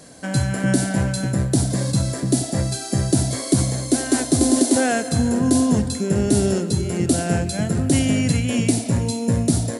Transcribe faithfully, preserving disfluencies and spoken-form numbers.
Aku takut kehilangan dirimu.